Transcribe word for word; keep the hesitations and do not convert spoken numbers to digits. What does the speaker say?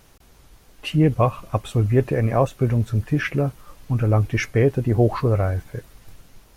Thierbach absolvierte eine Ausbildung zum Tischler und erlangte später die Hochschulreife.